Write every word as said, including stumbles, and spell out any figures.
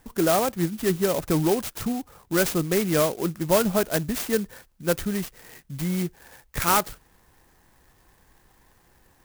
gelabert. Wir sind ja hier auf der Road to WrestleMania und wir wollen heute ein bisschen natürlich die Card